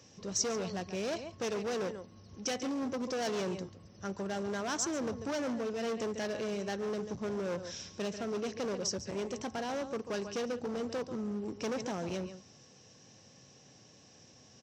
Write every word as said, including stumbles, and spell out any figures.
La situación es la que es, pero bueno, ya tienen un poquito de aliento. Han cobrado una base donde pueden volver a intentar eh, darle un empujón nuevo. Pero hay familias que no, que su expediente está parado por cualquier documento mmm, que no estaba bien.